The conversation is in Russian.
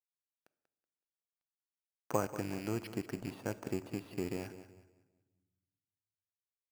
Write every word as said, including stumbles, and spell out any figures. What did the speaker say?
папины дочки пятьдесят третья серия.